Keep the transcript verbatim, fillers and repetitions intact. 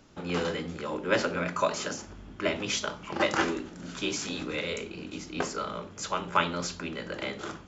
year then your the rest of your record is just blemished compared to J C where it's it's one final sprint at the end